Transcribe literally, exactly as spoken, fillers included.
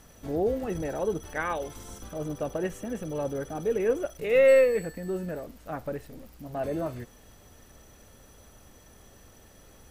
Boa, uma esmeralda do caos. Elas não estão aparecendo, esse emulador tá uma beleza. E já tem duas esmeraldas. Ah, apareceu uma amarela e uma verde.